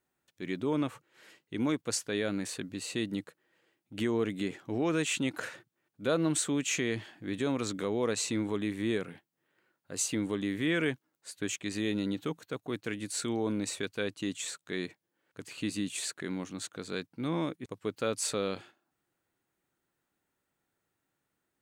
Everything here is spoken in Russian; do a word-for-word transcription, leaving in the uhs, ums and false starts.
Спиридонов и мой постоянный собеседник Георгий Лодочник. В данном случае ведем разговор о символе веры. О символе веры с точки зрения не только такой традиционной святоотеческой, катехизической, можно сказать, но и попытаться